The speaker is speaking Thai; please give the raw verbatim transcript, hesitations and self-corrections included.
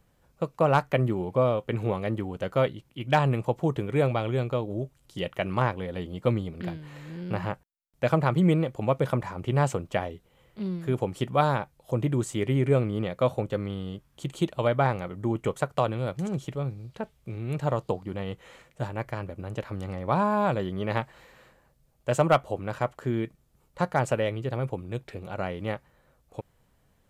ก็ก็รักกันอยู่ก็เป็นห่วงกันอยู่แต่ก็อีกอีกด้านนึงพอพูดถึงเรื่องบางเรื่องก็อู้เกลียดกันมากเลยอะไรอย่างนี้ก็มีเหมือนกันนะฮะแต่คำถามพี่มิ้นเนี่ยผมว่าเป็นคำถามที่น่าสนใจคือผมคิดว่าคนที่ดูซีรีส์เรื่องนี้เนี่ยก็คงจะมีคิดๆเอาไว้บ้างอ่ะแบบดูจบสักตอนนึงแบบคิดว่าถ้าถ้าเราตกอยู่ในสถานการณ์แบบนั้นจะทำยังไงวะอะไรอย่างนี้นะฮะแต่สำหรับผมนะครับคือถ้าการแสดงนี้จะทำให้ผมนึกถึงอะไรเนี่ยผม